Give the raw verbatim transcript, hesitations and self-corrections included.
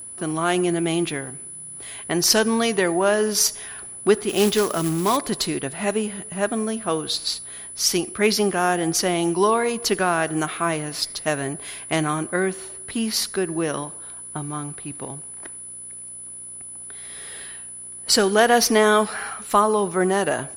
and lying in a manger. And suddenly there was with the angel a multitude of heavy heavenly hosts, sing, praising God and saying, "Glory to God in the highest heaven, and on earth peace, goodwill among people." So let us now follow Vernetta